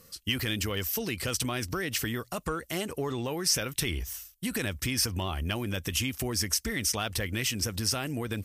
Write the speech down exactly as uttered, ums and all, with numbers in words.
You can enjoy a fully customized bridge for your upper and or lower set of teeth. You can have peace of mind knowing that the G four's experienced lab technicians have designed more than